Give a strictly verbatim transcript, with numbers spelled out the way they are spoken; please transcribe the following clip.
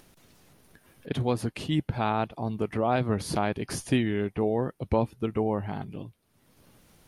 It was a keypad on the driver's side exterior door above the door handle.